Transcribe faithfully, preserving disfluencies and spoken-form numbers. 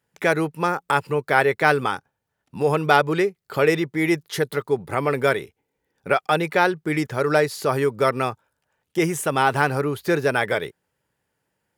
का रूपमा आफ्नो कार्यकालमा, मोहन बाबुले खडेरी पीडित क्षेत्रको भ्रमण गरे र अनिकाल पीडितहरूलाई सहयोग गर्न केही समाधानहरू सिर्जना गरे।